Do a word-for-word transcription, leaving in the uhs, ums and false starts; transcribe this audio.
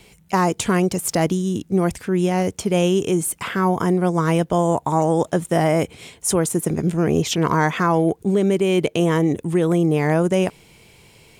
uh, trying to study North Korea today is how unreliable all of the sources of information are, how limited and really narrow they are.